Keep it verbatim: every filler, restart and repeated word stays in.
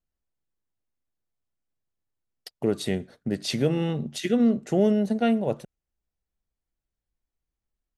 그렇지. 근데 지금 지금 좋은 생각인 것 같아.